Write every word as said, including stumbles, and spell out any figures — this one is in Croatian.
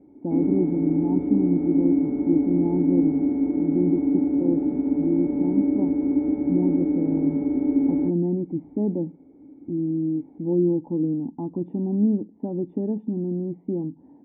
sa određenim načinom života, svjetonazorom, vidjeći djevičanstva, možete oplemeniti sebe i svoju okolinu. Ako ćemo mi sa večerašnjom emisijom